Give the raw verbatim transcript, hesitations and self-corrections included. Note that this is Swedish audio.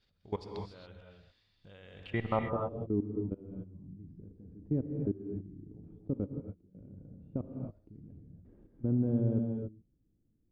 Oavsett om det är kvinnan där upp under viss etnicitet är ofta väldigt tjaskliga. Men